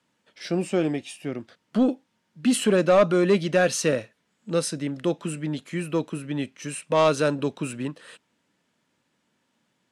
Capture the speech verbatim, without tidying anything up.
şunu söylemek istiyorum. Bu bir süre daha böyle giderse, nasıl diyeyim, dokuz bin iki yüz, dokuz bin üç yüz, bazen dokuz bin.